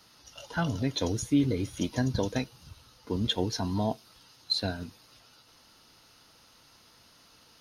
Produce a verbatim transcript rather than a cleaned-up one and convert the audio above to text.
他們的祖師李時珍造的本草什麼？上